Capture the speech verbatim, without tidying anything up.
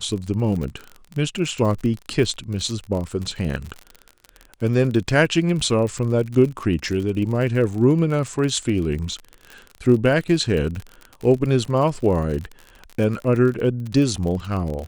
of the moment, Mister Sloppy kissed Missus Boffin's hand, and then, detaching himself from that good creature that he might have room enough for his feelings, threw back his head, opened his mouth wide, and uttered a dismal howl.